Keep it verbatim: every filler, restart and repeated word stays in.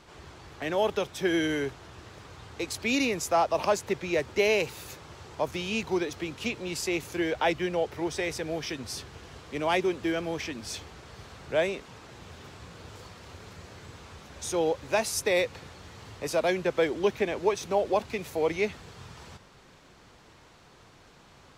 in order to experience that, there has to be a death of the ego that's been keeping you safe through, I do not process emotions. You know, I don't do emotions, right? So this step is around about looking at what's not working for you,